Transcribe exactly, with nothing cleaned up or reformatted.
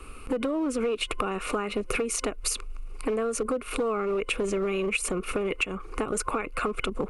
The door was reached by a flight of three steps, and there was a good floor on which was arranged some furniture that was quite comfortable.